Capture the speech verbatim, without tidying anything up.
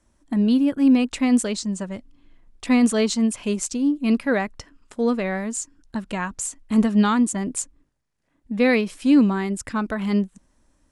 Immediately make translations of it. Translations hasty, incorrect, full of errors, of gaps, and of nonsense. Very few minds comprehend